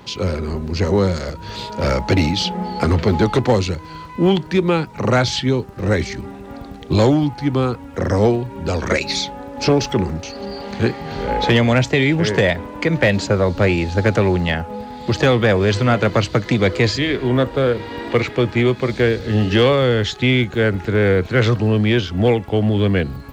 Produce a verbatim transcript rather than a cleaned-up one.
en el museu a, a París, en el Panteó, que posa Ultima Ratio Regium, la última raó dels reis. Són els canons. Eh? Senyor Monasterio, i vostè? Sí. Què en pensa del país, de Catalunya? Vostè el veu des d'una altra perspectiva, que és... Sí, una altra perspectiva, perquè jo estic entre tres autonomies molt còmodament.